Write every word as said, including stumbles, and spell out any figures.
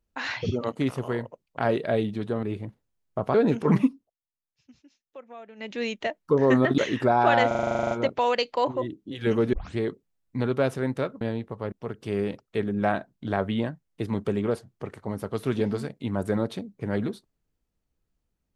Lo Ay, primero que hice fue, no. ahí, ahí yo ya me dije, papá, ¿va a venir por Ujú. mí, Por favor, una ayudita por favor, no, y para este claro, pobre cojo. y, y luego yo dije, no les voy a hacer entrar a mi papá porque el- la, la vía es muy peligrosa, porque como está Ujú. construyéndose y más de noche, que no hay luz,